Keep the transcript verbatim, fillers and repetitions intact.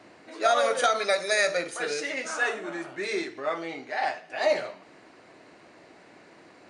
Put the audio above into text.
Y'all ain't gonna try me like land babysitter. But she ain't say you was this big, bro. I mean, god damn.